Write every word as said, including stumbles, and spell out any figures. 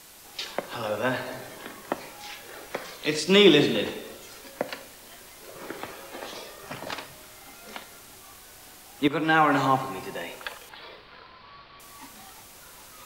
Hello there. It's Neil, isn't it? You've got an hour and a half with me today.